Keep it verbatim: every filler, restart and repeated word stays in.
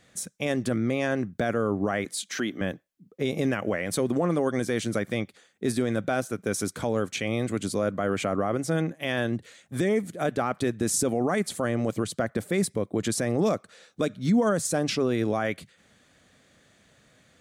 and demand better rights treatment in that way. And so one of the organizations I think is doing the best at this is Color of Change, which is led by Rashad Robinson. And they've adopted this civil rights frame with respect to Facebook, which is saying, look, like you are essentially like